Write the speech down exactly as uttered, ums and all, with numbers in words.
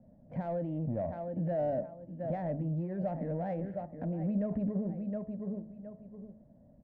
Tality, yeah. the, the yeah, it'd be years off your life. I mean, we know people who we know people who we know people who